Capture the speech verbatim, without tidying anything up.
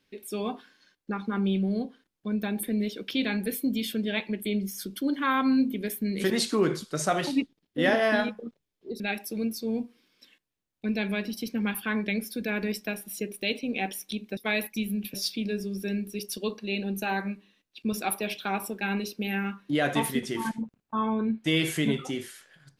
so nach einer Memo. Und dann finde ich, okay, dann wissen die schon direkt, mit wem die es zu tun haben. Die wissen, finde ich gut. Das habe ich. Ja, ja, ja. Vielleicht so und so. Und dann wollte ich dich nochmal fragen, denkst du dadurch, dass es jetzt Dating-Apps gibt, ich weiß, die sind, dass viele so sind, sich zurücklehnen und sagen, ich muss auf der Straße gar nicht mehr... Ja, definitiv. Definitiv.